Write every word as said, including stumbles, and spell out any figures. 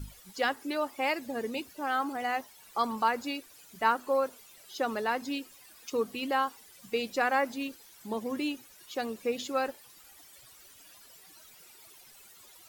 ज्यांतल्यो हेर धर्मीक थळां म्हळ्यार अंबाजी, डाकोर, शमलाजी, छोटीला, बेचाराजी, महुडी, शंखेश्वर,